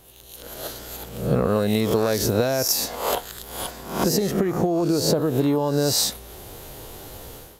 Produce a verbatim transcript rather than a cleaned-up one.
I don't really need the likes of that. This thing's pretty cool. We'll do a separate video on this.